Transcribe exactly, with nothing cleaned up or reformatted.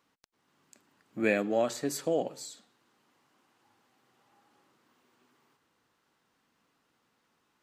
Where was his horse?